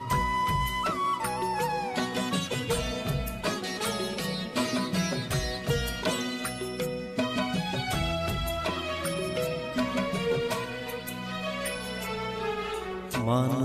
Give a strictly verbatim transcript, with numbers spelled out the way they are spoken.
मान